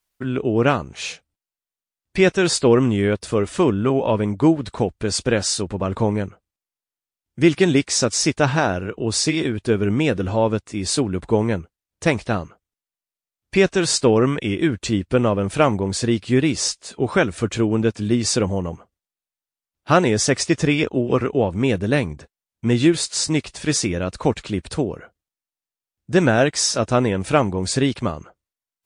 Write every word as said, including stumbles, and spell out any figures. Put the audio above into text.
orange. Peter Storm njöt för fullo av en god kopp espresso på balkongen. Vilken lyx att sitta här och se ut över Medelhavet i soluppgången, tänkte han. Peter Storm är urtypen av en framgångsrik jurist och självförtroendet lyser om honom. Han är sextiotre år och av medellängd, med ljust snyggt friserat kortklippt hår. Det märks att han är en framgångsrik man.